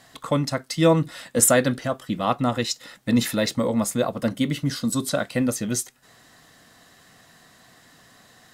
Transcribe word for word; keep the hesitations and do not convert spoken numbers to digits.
kontaktieren, es sei denn per Privatnachricht, wenn ich vielleicht mal irgendwas will, aber dann gebe ich mich schon so zu erkennen, dass ihr wisst,